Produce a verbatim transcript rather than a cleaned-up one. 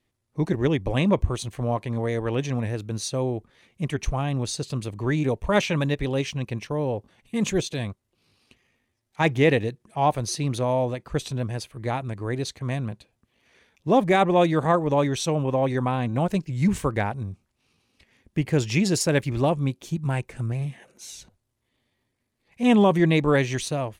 Who could really blame a person from walking away a religion when it has been so intertwined with systems of greed, oppression, manipulation, and control? Interesting. I get it. It often seems all that Christendom has forgotten the greatest commandment. Love God with all your heart, with all your soul, and with all your mind. No, I think that you've forgotten. Because Jesus said, if you love me, keep my commands. And love your neighbor as yourself.